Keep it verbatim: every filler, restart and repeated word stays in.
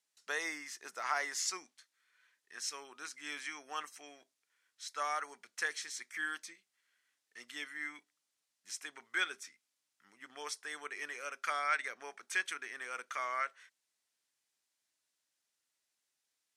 Spades is the highest suit. And so this gives you a wonderful starter with protection, security, and give you the stability. You're more stable than any other card. You got more potential than any other card.